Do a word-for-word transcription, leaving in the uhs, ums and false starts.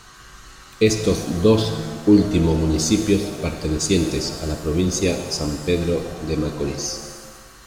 Estos dos últimos municipios pertenecientes a la provincia San Pedro de Macorís.